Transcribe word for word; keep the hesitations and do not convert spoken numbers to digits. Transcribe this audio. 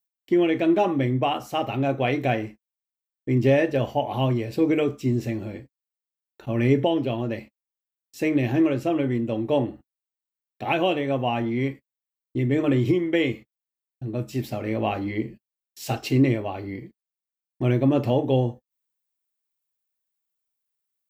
叫我哋更加明白撒旦嘅詭計，並且就學效耶穌基督戰勝佢。求你幫助我哋，聖靈喺我哋心裏邊動工，解開你嘅話語，而俾我哋謙卑，能夠接受你嘅話語，實踐你嘅話語。我哋咁樣禱告，